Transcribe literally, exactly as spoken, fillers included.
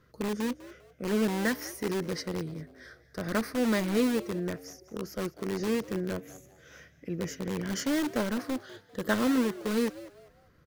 كل دي علوم النفس البشرية، تعرفوا ماهية النفس وسيكولوجية النفس البشرية عشان تعرفوا تتعاملوا كويس